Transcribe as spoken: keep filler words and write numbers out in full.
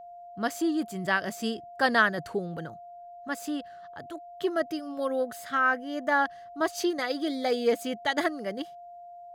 ꯃꯁꯤꯒꯤ ꯆꯤꯟꯖꯥꯛ ꯑꯁꯤ ꯀꯅꯥꯅ ꯊꯣꯡꯕꯅꯣ? ꯃꯁꯤ ꯑꯗꯨꯛꯀꯤ ꯃꯇꯤꯛ ꯃꯣꯔꯣꯛ ꯁꯥꯒꯦꯗ ꯃꯁꯤꯅ ꯑꯩꯒꯤ ꯂꯩ ꯑꯁꯤ ꯇꯠꯍꯟꯒꯅꯤ꯫